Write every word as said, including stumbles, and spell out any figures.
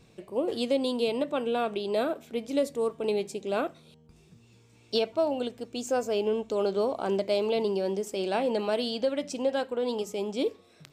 இருக்கும். இதை நீங்கள் என்ன பண்ணலாம் அப்படின்னா ஃப்ரிட்ஜில் ஸ்டோர் பண்ணி வச்சுக்கலாம். எப்போ உங்களுக்கு பீஸா செய்யணும்னு தோணுதோ அந்த டைமில் நீங்கள் வந்து செய்யலாம். இந்த மாதிரி இதை விட சின்னதாக கூட நீங்கள் செஞ்சு